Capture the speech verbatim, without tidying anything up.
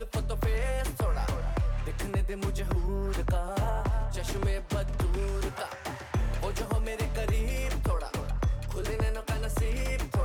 तो फेस थोड़ा दिखने दे मुझे हूर का, चश्मे बदूर का, वो जो हो मेरे करीब थोड़ा, खुले नैनों का नसीब थोड़ा।